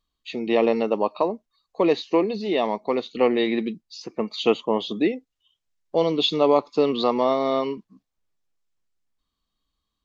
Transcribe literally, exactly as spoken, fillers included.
Şimdi diğerlerine de bakalım. Kolesterolünüz iyi ama kolesterolle ilgili bir sıkıntı söz konusu değil. Onun dışında baktığım zaman